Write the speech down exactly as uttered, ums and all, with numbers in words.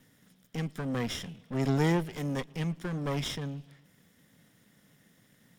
Information. We live in the information